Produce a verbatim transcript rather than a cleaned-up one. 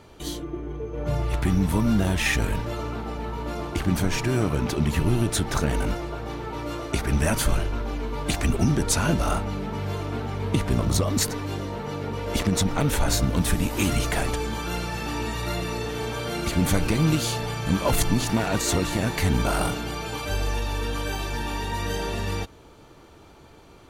Ich, ich bin wunderschön. Ich bin verstörend und ich rühre zu Tränen. Ich bin wertvoll. Ich bin unbezahlbar. Ich bin umsonst. Ich bin zum Anfassen und für die Ewigkeit. Ich bin vergänglich und oft nicht mal als solcher erkennbar.